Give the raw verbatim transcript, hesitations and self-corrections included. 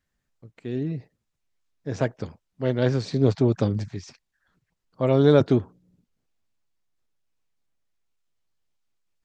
Ok, exacto. Bueno, eso sí no estuvo tan difícil. Ahora léela tú.